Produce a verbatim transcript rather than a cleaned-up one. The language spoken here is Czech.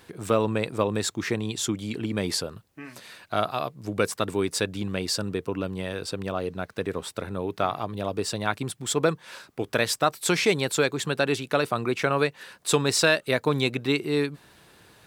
velmi, velmi zkušený sudí Lee Mason. Hmm. A vůbec ta dvojice Dean Mason by podle mě se měla jednak tedy roztrhnout a, a měla by se nějakým způsobem potrestat, což je něco, jak už jsme tady říkali v Angličanovi, co my se jako někdy